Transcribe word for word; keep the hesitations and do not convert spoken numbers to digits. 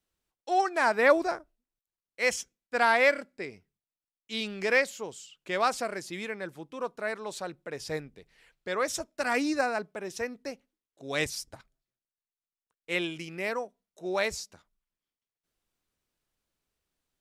Una deuda es traerte ingresos que vas a recibir en el futuro, traerlos al presente. Pero esa traída al presente cuesta. El dinero cuesta.